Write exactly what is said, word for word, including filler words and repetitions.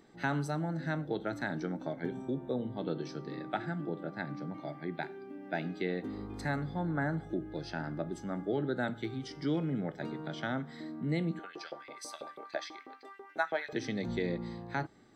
همزمان هم قدرت انجام کارهای خوب به اونها داده شده و هم قدرت انجام کارهای بد و اینکه تنها من خوب باشم و بتونم قول بدم که هیچ جرمی مرتکب نشم نمیتونه جامعه سالم رو تشکیل بده. نهایتش اینه که حتی